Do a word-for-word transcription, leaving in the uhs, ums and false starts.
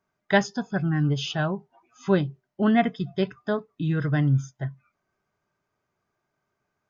Casto Fernández Shaw fue un arquitecto y urbanista.